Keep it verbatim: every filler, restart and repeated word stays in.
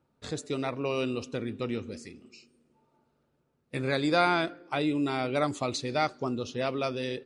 gestionarlo en los territorios vecinos. En realidad hay una gran falsedad cuando se habla de